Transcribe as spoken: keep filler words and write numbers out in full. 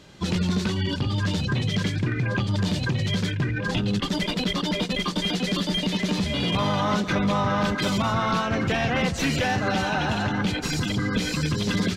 Come on, come on, and get it together.